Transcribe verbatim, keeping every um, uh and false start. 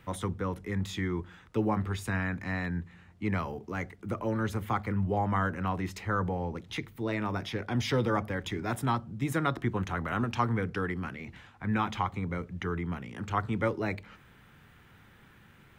also built into the one percent and, you know, like the owners of fucking Walmart and all these terrible, like Chick-fil-A and all that shit. I'm sure they're up there too. That's not, these are not the people I'm talking about. I'm not talking about dirty money. I'm not talking about dirty money. I'm talking about like